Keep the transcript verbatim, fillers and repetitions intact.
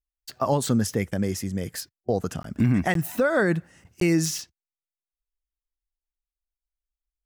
also a mistake that Macy's makes all the time. Mm-hmm. And third is